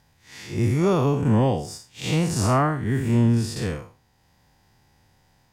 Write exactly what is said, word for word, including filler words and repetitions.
If you open rolls, chances are you're going to sue.